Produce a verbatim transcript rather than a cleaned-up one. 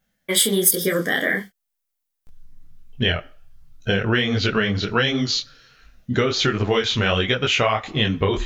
and she needs to hear better. Yeah. And it rings, it rings, it rings, goes through to the voicemail. You get the shock in both